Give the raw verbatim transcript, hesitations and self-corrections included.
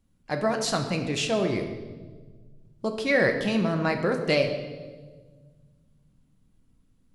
I brought something to show you. Look here, it came on my birthday.